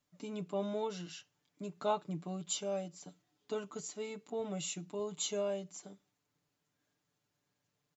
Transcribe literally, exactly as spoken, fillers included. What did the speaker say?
Ты не поможешь, никак не получается, только своей помощью получается.